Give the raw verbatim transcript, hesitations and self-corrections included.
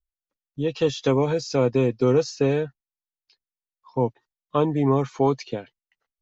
یک اشتباه ساده، درسته؟ خب، آن بیمار فوت کرد.